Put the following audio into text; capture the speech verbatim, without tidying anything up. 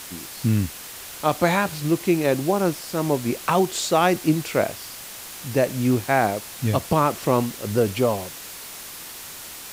piece. Mm. Uh, perhaps looking at what are some of the outside interests that you have yes. apart from the job.